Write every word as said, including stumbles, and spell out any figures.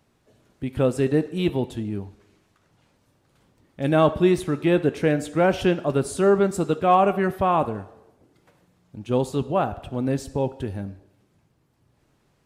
because they did evil to you. And now please forgive the transgression of the servants of the God of your father. And Joseph wept when they spoke to him.